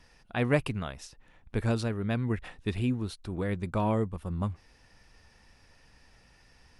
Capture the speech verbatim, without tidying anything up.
I recognised, because I remembered that he was to wear the garb of a monk.